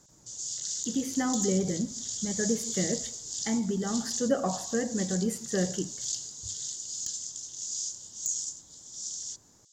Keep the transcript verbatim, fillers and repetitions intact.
It is now Bladon Methodist Church and belongs to the Oxford Methodist Circuit.